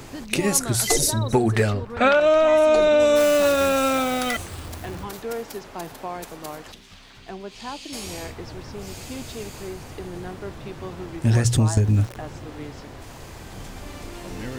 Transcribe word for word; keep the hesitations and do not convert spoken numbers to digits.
Qu'est-ce que c'est ce bordel? Ah! And Honduras is by far the largest. And what's happening there is we're seeing a huge increase in the number of people who report violence as the reason.